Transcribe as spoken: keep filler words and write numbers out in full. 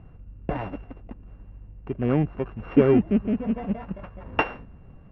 Get my own fucking show.